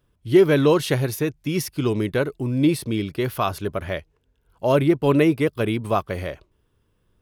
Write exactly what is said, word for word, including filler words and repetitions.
یہ ویلور شہر سے تیس کلومیٹر انیس میل کے فاصلے پر ہے اور یہ پونئی کے قریب واقع ہے ۔